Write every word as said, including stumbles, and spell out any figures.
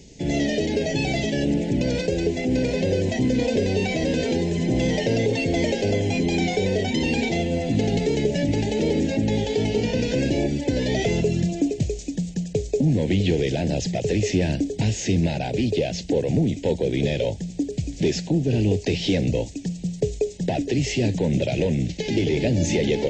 Un ovillo de lanas Patricia hace maravillas por muy poco dinero. Descúbralo tejiendo. Patricia Contralón, elegancia y economía.